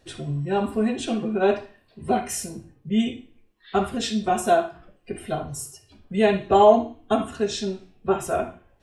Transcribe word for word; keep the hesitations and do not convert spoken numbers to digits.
tun. Wir haben vorhin schon gehört, wachsen, wie am frischen Wasser gepflanzt, wie ein Baum am frischen Wasser